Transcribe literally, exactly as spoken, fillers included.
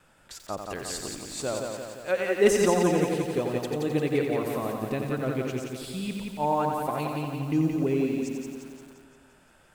up their sleeve. So uh, this is only going to keep going. It's only going to get more fun. The Denver Nuggets just keep on finding new ways